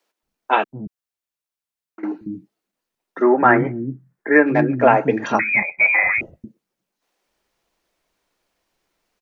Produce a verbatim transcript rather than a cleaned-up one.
อาจ อืม อือฮึ รู้ไหม อือฮึ เรื่องนั้นกลายเป็นข่าว